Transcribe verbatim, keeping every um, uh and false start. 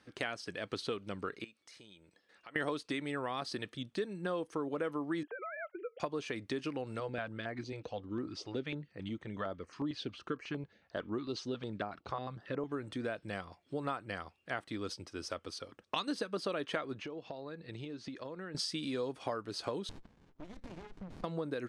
Podcast at episode number eighteen. I'm your host, Damian Ross, and if you didn't know, for whatever reason, I publish a digital nomad magazine called Rootless Living, and you can grab a free subscription at rootless living dot com. Head over and do that now. Well, not now, after you listen to this episode. On this episode, I chat with Joe Holland, and he is the owner and C E O of Harvest Host. We get to hear from someone that